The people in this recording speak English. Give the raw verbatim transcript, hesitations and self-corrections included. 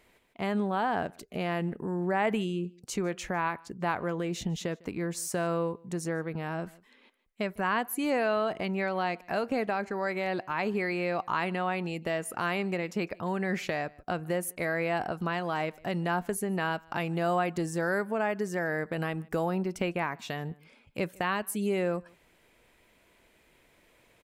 and loved and ready to attract that relationship that you're so deserving of. If that's you and you're like, okay, Doctor Morgan, I hear you. I know I need this. I am going to take ownership of this area of my life. Enough is enough. I know I deserve what I deserve and I'm going to take action. If that's you,